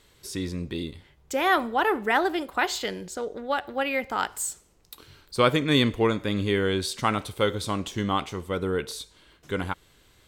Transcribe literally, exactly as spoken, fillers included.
Season B. Damn, what a relevant question. So what what are your thoughts? So I think the important thing here is try not to focus on too much of whether it's going to happen